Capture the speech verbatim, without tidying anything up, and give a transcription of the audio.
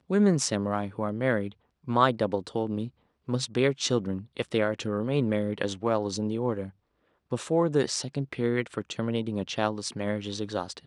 Women samurai who are married, my double told me, must bear children if they are to remain married as well as in the order, before the second period for terminating a childless marriage is exhausted.